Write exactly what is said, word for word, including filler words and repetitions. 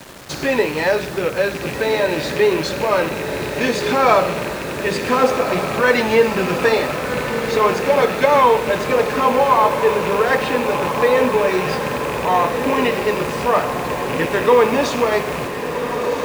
spinning as the, as the fan is being spun, this hub is constantly threading into the fan. So it's going to go, it's going to come off in the direction that the fan blades are pointed in the front. If they're going this way,